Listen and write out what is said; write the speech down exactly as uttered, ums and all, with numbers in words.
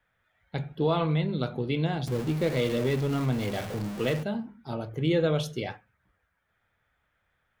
Actualment la Codina es dedica gairebé d'una manera completa a la cria de bestiar.